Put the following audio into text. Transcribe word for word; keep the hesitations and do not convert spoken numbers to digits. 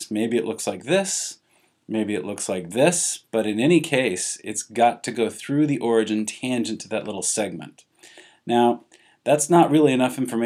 maybe it looks like this, maybe it looks like this, but in any case, it's got to go through the origin tangent to that little segment. Now, that's not really enough information